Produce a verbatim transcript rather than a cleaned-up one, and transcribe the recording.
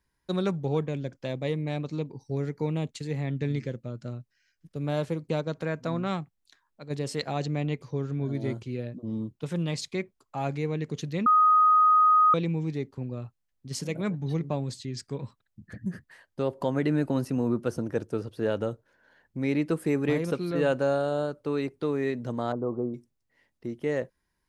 तो मतलब बहुत डर लगता है भाई। मैं मतलब हॉरर को ना अच्छे से हैंडल नहीं कर पाता। तो मैं फिर क्या करता रहता हूँ हम्म, ना, अगर जैसे आज मैंने एक हॉरर मूवी हाँ, देखी है, हम्म, तो फिर नेक्स्ट के आगे वाले कुछ दिन वाली मूवी देखूंगा, जिससे तक मैं भूल अच्छा। पाऊँ उस चीज को। तो आप कॉमेडी में कौन सी मूवी पसंद करते हो सबसे ज्यादा? मेरी तो भाई फेवरेट सबसे मतलब ज्यादा, तो एक तो ये धमाल हो गई, ठीक है।